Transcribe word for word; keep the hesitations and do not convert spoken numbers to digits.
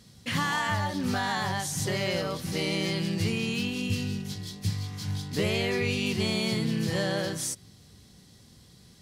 Hide myself in thee, buried in the